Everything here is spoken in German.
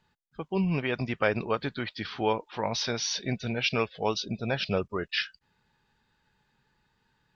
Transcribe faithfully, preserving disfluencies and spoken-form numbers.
Verbunden werden die beiden Orte durch die Fort Frances International Falls International Bridge.